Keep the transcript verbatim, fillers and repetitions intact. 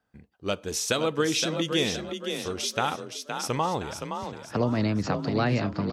Let the celebration, Let the celebration begin. begin. First stop, First stop Somalia. Somalia. Hello, my name is Abdullah. I'm from